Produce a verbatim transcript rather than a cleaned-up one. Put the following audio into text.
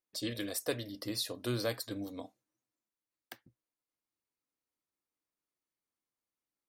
de la stabilité sur deux axes de mouvement.